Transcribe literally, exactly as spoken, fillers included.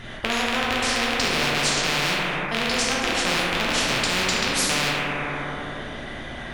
But I have not returned to the Answer, and it is nothing short of punishment to do so.